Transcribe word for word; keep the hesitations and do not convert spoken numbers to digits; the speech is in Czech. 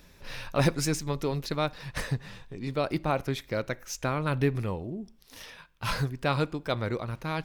Ale prostě si pamatuju, on třeba, když byla i pártoška, tak stál nade mnou a vytáhl tu kameru a natáčel